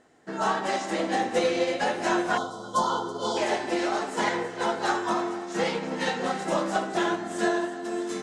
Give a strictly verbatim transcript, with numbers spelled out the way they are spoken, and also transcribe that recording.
Want er spinnen weben kaputt, probieren wir uns Hemd und Lamotte, schwingen uns vor zum Tanzen.